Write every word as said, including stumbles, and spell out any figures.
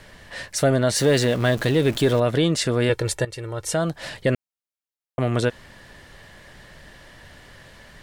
С вами на связи моя коллега Кира Лаврентьева, я Константин Мацан. Я